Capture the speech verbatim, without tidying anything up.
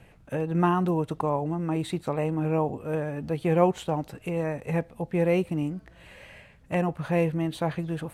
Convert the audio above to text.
uh, de maan door te komen. Maar je ziet alleen maar ro uh, dat je roodstand uh, hebt op je rekening. En op een gegeven moment zag ik dus op